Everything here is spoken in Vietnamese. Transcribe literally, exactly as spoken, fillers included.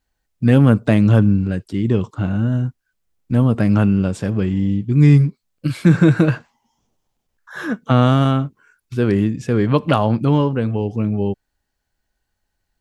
Nếu mà tàng hình là chỉ được hả? Nếu mà tàng hình là sẽ bị đứng yên. Ờ, sẽ bị sẽ bị bất động đúng không? Ràng buộc, ràng buộc.